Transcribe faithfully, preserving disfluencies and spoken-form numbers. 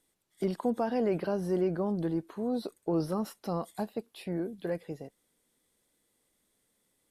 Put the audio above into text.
Il comparait les grâces élégantes de l'épouse aux instincts affectueux de la grisette.